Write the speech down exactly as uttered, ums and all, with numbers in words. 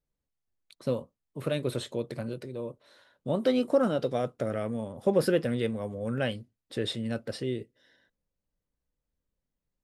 そう、オフラインこそ思考って感じだったけど、本当にコロナとかあったから、もうほぼ全てのゲームがもうオンライン中心になったし、